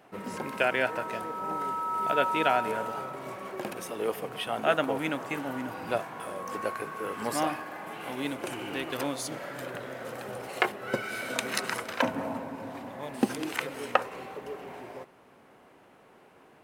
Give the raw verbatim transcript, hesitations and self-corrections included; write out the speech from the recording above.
بس انت ريحتك يعني هذا كتير عالي هذا بس الله يوفقك مشان هذا موينه كتير موينه لا بدك مصح موينه هيك هون